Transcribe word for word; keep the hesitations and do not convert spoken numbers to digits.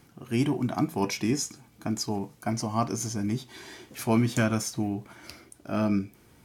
Rede und Antwort stehst. Ganz so, ganz so hart ist es ja nicht. Ich freue mich ja, dass du ähm,